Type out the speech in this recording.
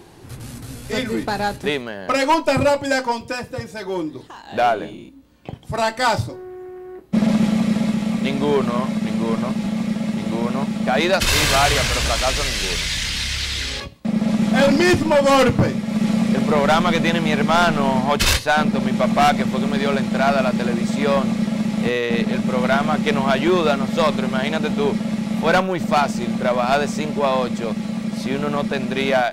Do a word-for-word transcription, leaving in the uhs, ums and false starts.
Disparate. Dime. Pregunta rápida, contesta en segundo. Ay. Dale. Fracaso. Ninguno, ninguno, ninguno. Caídas sí, varias, pero fracaso ninguno. El mismo golpe. El programa que tiene mi hermano, Jochi Santos, mi papá, que fue que me dio la entrada a la televisión. Eh, el programa que nos ayuda a nosotros, imagínate tú, fuera muy fácil trabajar de cinco a ocho si uno no tendría